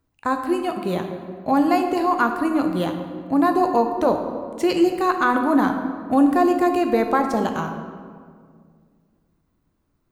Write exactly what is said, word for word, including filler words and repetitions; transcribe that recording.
ᱟᱠᱷᱨᱤᱧᱚᱜ ᱜᱮᱭᱟ, ᱚᱱᱞᱟᱭᱤᱱ ᱛᱮᱦᱚᱸ ᱟᱠᱷᱨᱤᱧᱚᱜ ᱜᱮᱭᱟ᱾ ᱚᱱᱟ ᱫᱚ ᱚᱠᱛᱚ ᱪᱮᱫ ᱞᱮᱠᱟ ᱟᱬᱜᱚᱱᱟ ᱚᱱᱠᱟ ᱞᱮᱠᱟ ᱜᱮ ᱵᱮᱯᱟᱨ ᱪᱟᱞᱟᱜᱼᱟ᱾